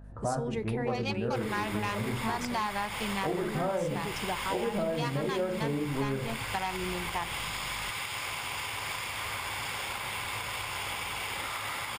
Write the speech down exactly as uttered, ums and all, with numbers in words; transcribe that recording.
The soldier carried the weight of the castle to the high island.